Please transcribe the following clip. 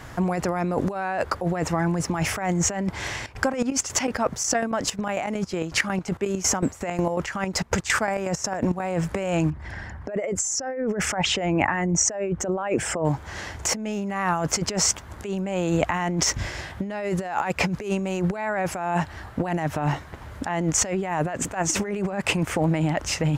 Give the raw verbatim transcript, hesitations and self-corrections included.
and whether I'm at work or whether I'm with my friends. And God, it used to take up so much of my energy trying to be something or trying to portray a certain way of being. But it's so refreshing and so delightful to me now to just be me and know that I can be me wherever, whenever. And so, yeah, that's, that's really working for me, actually.